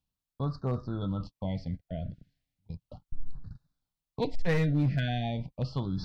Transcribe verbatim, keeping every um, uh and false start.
let's go through and let's apply some parameters. Let's say we have a solution.